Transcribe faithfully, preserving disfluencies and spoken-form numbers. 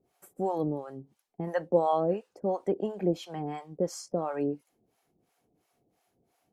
full moon, and the boy told the Englishman the story.